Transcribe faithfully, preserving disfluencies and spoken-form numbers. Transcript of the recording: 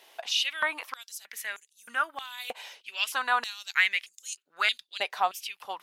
shivering throughout this episode. You know why. You also know now that I'm a complete wimp when it comes to cold